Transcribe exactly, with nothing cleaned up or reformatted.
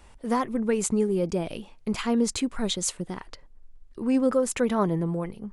That would waste nearly a day, and time is too precious for that. We will go straight on in the morning.